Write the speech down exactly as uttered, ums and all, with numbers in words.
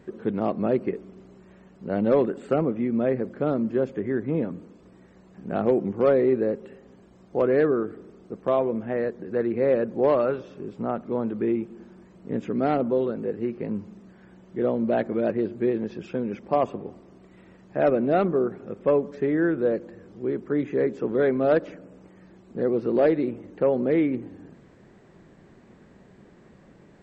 could not make it. And I know that some of you may have come just to hear him. And I hope and pray that whatever the problem had, that he had was, is not going to be insurmountable, and that he can get on back about his business as soon as possible. Have a number of folks here that we appreciate so very much. There was a lady told me